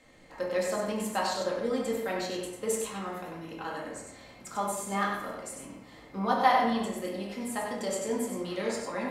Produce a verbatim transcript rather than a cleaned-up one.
But there's something special that really differentiates this camera from the others. It's called snap focusing. And what that means is that you can set the distance in meters or in